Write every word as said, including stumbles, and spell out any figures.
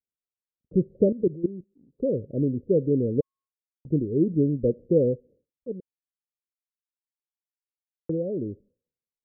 to some degree, sure. I mean, he's still doing it. He's going to be aging, but still, the reality.